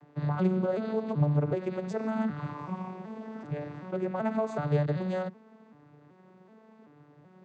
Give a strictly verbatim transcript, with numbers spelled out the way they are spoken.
Paling baik untuk memperbaiki pencernaan. Ya, bagaimana kau seandainya punya